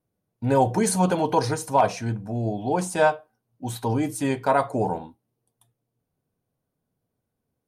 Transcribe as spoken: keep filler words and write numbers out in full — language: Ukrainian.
Не описуватиму торжества, що відбулося у столиці Каракорум.